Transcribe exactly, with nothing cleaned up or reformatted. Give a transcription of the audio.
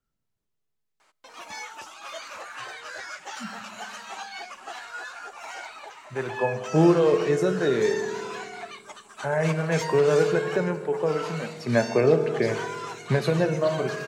Del Conjuro, es donde... Ay, no me acuerdo. A ver, platícame un poco, a ver si me, si me acuerdo, porque me suena el nombre.